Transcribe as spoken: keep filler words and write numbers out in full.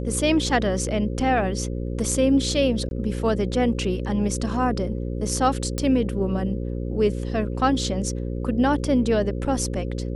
The same shudders and terrors, the same shames before the gentry and Mister Harden, the soft, timid woman with her conscience, could not endure the prospect.